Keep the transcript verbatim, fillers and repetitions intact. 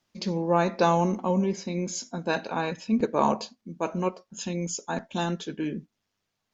to write down only things that I think about, but not things I plan to do.